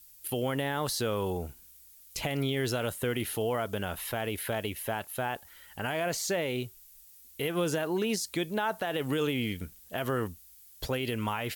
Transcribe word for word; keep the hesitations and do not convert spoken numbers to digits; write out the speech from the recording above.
thirty-four now, so ten years out of thirty-four, I've been a fatty, fatty, fat, fat. And I gotta say, it was at least good. Not that it really ever played in my